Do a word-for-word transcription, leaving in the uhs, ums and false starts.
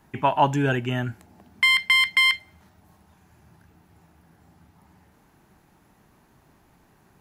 I'll do that again.